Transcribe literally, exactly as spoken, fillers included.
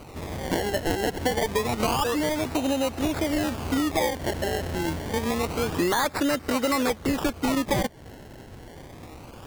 trigonometry से भी तीन मैथ्स में ट्रिग्नोमेट्री से तीन